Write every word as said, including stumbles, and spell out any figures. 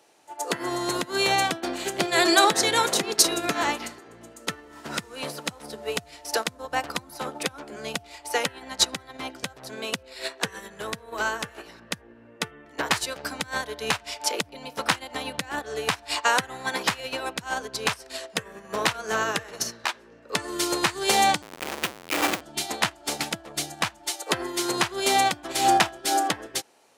Ooh, yeah, and I know she don't treat you right. Who are you supposed to be? Stumble back home so drunkenly, saying that you wanna make love to me. I know why. Not your commodity, taking me for granted, now you gotta leave. I don't wanna hear your apologies, no more lies. Ooh, yeah. Ooh, yeah.